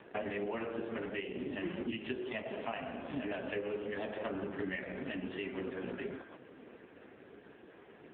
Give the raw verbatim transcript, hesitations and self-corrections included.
I mean, what is this going to be? And you just can't define it. And I say, well, you have to come to the premiere and see what it's going to be.